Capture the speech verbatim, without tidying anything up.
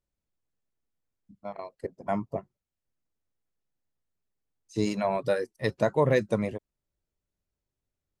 No, qué trampa. Sí, no, está, está correcta mi respuesta.